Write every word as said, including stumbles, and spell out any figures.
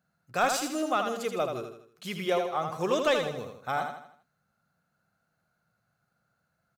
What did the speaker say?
गासिबो मानो जेब्लाबो गिबियाव आंखौल' दाय हमो, हा?